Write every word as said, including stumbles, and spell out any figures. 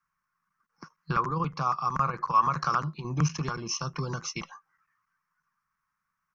Laurogeita hamarreko hamarkadan industrializatuenak ziren.